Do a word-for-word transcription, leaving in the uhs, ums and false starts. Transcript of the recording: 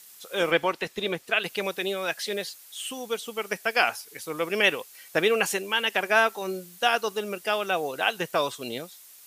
reportes trimestrales que hemos tenido de acciones súper, súper destacadas. Eso es lo primero. También una semana cargada con datos del mercado laboral de Estados Unidos.